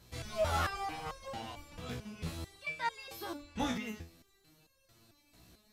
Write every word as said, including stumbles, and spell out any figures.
¿Qué tal eso? Muy bien.